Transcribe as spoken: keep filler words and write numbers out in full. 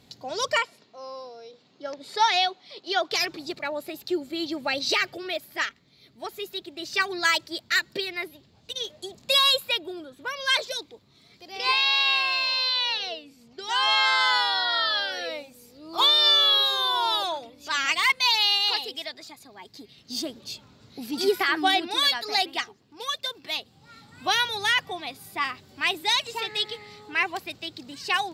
Com o Lucas. Oi. Eu sou eu. E eu quero pedir pra vocês que o vídeo vai já começar. Vocês têm que deixar o like apenas em, em três segundos. Vamos lá junto. três, dois, um. Parabéns. Conseguiram deixar seu like? Gente, o vídeo Isso tá foi muito, muito legal. legal. Muito bem. Vamos lá começar. Mas antes você tem que, mas você tem que deixar o